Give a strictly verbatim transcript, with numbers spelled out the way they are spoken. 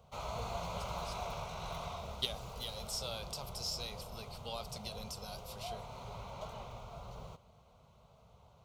Yeah, yeah, it's uh, tough to say. Like, we'll have to get into that for sure.